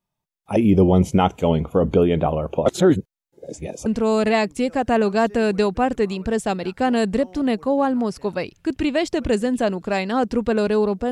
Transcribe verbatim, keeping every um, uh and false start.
that is the ones not going for a billion dollar plus. Într-o reacție catalogată de o parte din presa americană drept un ecou al Moscovei. Cât privește prezența în Ucraina a trupelor europene,